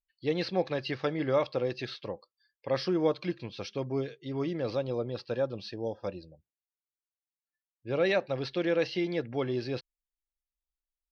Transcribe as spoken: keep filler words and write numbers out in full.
Я не смог найти фамилию автора этих строк. Прошу его откликнуться, чтобы его имя заняло место рядом с его афоризмом. Вероятно, в истории России нет более известного